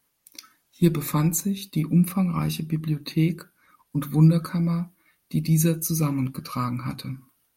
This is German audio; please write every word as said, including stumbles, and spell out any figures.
Hier befand sich die umfangreiche Bibliothek und Wunderkammer, die dieser zusammengetragen hatte.